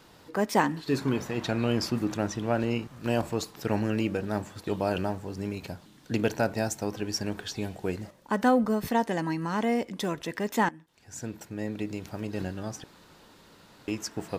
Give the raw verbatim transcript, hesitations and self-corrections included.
Cățean. Știți cum este aici, noi în sudul Transilvaniei, noi am fost români liberi, n-am fost iobari, n-am fost nimica. Libertatea asta o trebuie să ne o câștigăm cu ele. Adaugă fratele mai mare, George Cățean. Sunt membri din familiile noastre, cu